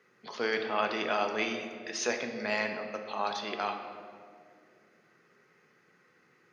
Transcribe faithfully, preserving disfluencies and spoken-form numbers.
include Hadi Ali, the second man of the party up.